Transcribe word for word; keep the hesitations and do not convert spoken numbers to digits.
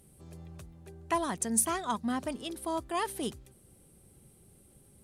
ตลอดจนสร้างออกมาเป็นอินโฟกราฟิก